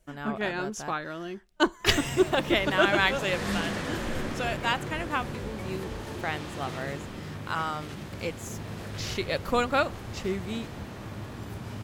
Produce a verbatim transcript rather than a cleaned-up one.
Okay, I'm spiraling. Okay, now I'm actually upset. So that's kind of how people view Friends lovers. Um, it's quote unquote cheesy.